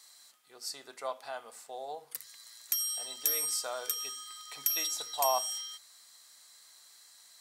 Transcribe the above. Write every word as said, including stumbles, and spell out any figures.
you'll see the drop hammer fall, and in doing so it completes the path